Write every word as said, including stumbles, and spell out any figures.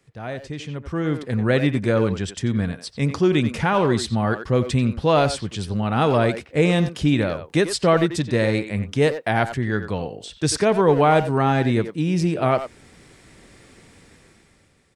Dietitian approved and ready to go in just two minutes, including Calorie Smart, Protein Plus, which is the one I like, and Keto. Get started today and get after your goals. Discover a wide variety of easy options.